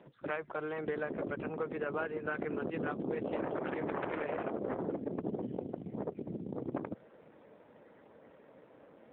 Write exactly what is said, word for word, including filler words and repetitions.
Subscribe कर लें, bell icon button को भी दबा दें ताकि मज़ीद आपको ऐसी वीडियो मिलती रहे।